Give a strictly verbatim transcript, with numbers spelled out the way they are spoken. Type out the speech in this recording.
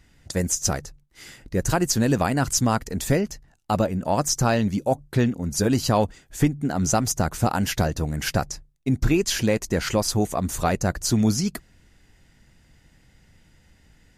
Adventszeit. Der traditionelle Weihnachtsmarkt entfällt, aber in Ortsteilen wie Ockkeln und Söllichau finden am Samstag Veranstaltungen statt. In Preetsch lädt der Schlosshof am Freitag zu Musik